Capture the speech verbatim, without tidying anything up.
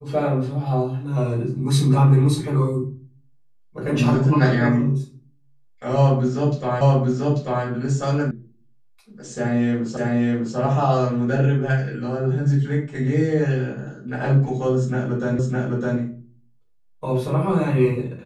فعلا بصراحة احنا الموسم ده عاملين موسم حلو قوي، ما كانش حد بالذات ان متوقع كده يعني خالص. اه بالظبط اه بالظبط يعني لسه اقول لك. بس يعني بس يعني بصراحة المدرب ه- اللي هو الهانزي فليك جه نقلكم خالص نقلة تانية نقلة تانية. هو بصراحة يعني